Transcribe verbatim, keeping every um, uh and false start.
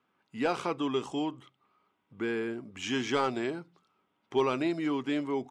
יחד ולחוד בבז'ז'אנה, פולנים, יהודים ואוקראינים.